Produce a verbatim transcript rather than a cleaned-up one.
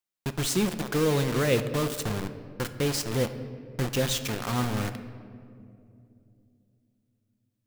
He perceived the girl in gray close to him, her face lit, her gesture onward.